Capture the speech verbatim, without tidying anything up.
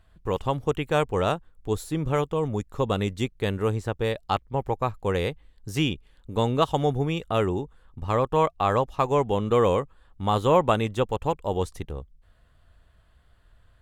প্ৰথম শতিকাৰ পৰা পশ্চিম ভাৰতৰ মুখ্য বাণিজ্যিক কেন্দ্ৰ হিচাপে আত্মপ্ৰকাশ কৰে, যি গংগা সমভূমি আৰু ভাৰতৰ আৰব সাগৰ বন্দৰৰ মাজৰ বাণিজ্য পথত অৱস্থিত।